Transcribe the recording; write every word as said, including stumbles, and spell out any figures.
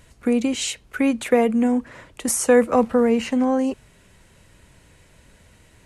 British pre-dreadnought to serve operationally